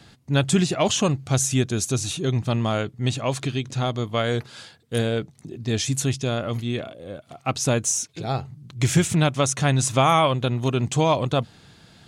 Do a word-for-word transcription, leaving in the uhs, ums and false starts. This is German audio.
natürlich auch schon passiert ist, dass ich irgendwann mal mich aufgeregt habe, weil äh, der Schiedsrichter irgendwie äh, abseits Klar. gepfiffen hat, was keines war und dann wurde ein Tor unter...